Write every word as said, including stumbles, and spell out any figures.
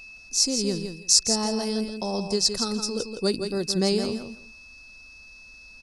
City of Skyland, all disconsolate, Whitebirds mail.